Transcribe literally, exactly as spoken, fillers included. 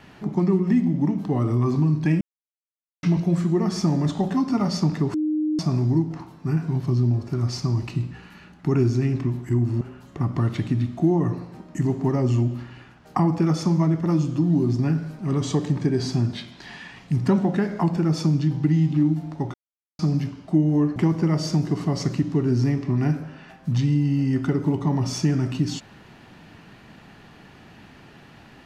Quando eu ligo o grupo, olha, elas mantêm uma configuração, mas qualquer alteração que eu faça no grupo, né? Vamos fazer uma alteração aqui. Por exemplo, eu vou para a parte aqui de cor e vou pôr azul. A alteração vale para as duas, né? Olha só que interessante. Então, qualquer alteração de brilho, qualquer alteração de cor, qualquer alteração que eu faça aqui, por exemplo, né? De, eu quero colocar uma cena aqui